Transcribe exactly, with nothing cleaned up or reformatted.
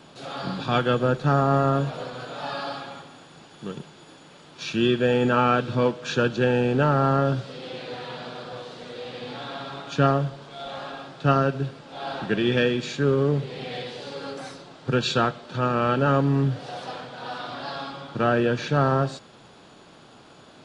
Bhagavata Shivena Dhokshajena Cha Tad Griheshu Prashaktanam Prayashas